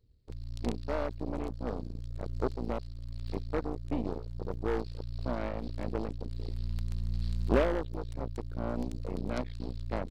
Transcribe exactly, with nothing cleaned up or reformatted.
In far too many homes have opened up a fertile field for the growth of crime and delinquency. Lawlessness has become a national scandal.